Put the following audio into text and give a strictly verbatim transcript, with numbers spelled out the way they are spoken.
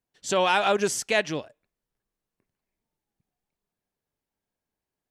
So I, I would just schedule it.